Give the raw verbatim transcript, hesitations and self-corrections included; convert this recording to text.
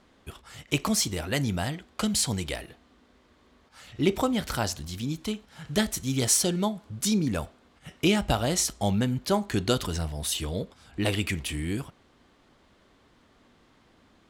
et considère l'animal comme son égal. Les premières traces de divinité datent d'il y a seulement dix mille ans et apparaissent en même temps que d'autres inventions, l'agriculture,